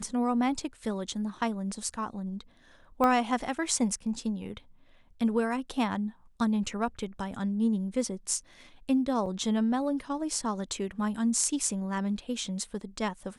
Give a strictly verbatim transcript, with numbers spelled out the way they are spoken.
in a romantic village in the Highlands of Scotland, where I have ever since continued, and where I can, uninterrupted by unmeaning visits, indulge in a melancholy solitude my unceasing lamentations for the death of